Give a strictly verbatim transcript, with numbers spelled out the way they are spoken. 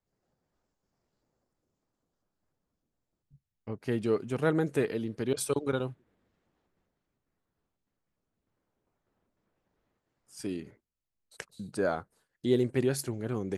Ok, yo, yo realmente el Imperio Austrohúngaro, sí, ya. ¿Y el Imperio Austrohúngaro dónde